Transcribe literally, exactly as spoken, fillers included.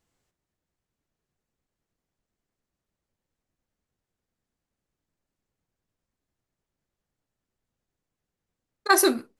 那是